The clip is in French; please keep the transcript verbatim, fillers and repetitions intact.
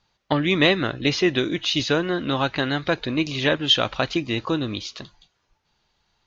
En lui-même, l'essai de Hutchison n'aura qu'un impact négligeable sur la pratique des économistes.